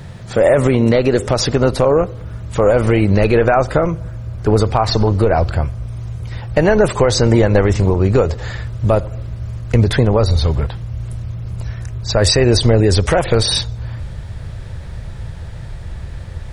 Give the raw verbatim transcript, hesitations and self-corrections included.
For every negative pasuk in the Torah, for every negative outcome, there was a possible good outcome. And then, of course, in the end, everything will be good. But in between, it wasn't so good. So I say this merely as a preface.